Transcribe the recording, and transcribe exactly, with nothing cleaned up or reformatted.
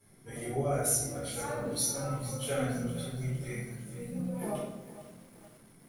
Yowasi ashaka gusana igicaniro cy'Uwiteka